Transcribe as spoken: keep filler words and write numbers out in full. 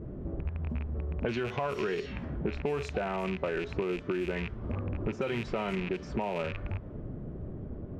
As your heart rate is forced down by your slowed breathing, the setting sun gets smaller.